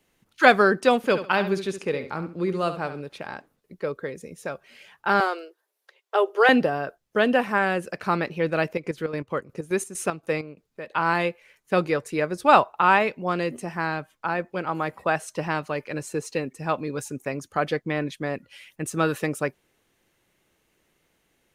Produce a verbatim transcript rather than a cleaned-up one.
Trevor, don't feel I was just kidding. Um, we love having the chat go crazy. So, um, oh, Brenda. Brenda has a comment here that I think is really important because this is something that I felt guilty of as well. I wanted to have, I went on my quest to have like an assistant to help me with some things, project management and some other things like